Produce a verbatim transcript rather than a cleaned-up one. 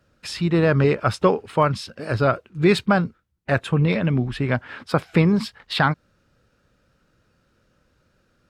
sige det der med at stå for en... Altså, hvis man er turnerende musiker, så findes chancen